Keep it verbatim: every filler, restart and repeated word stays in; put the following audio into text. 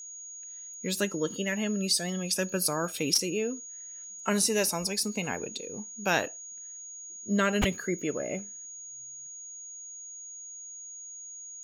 You're just like looking at him and he suddenly makes that bizarre face at you. Honestly, that sounds like something I would do, but not in a creepy way.